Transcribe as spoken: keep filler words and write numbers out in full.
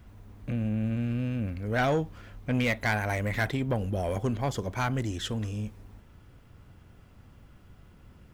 อืมแล้วมันมีอาการอะไรไหมครับที่บ่งบอกว่าคุณพ่อสุขภาพไม่ดีช่วงนี้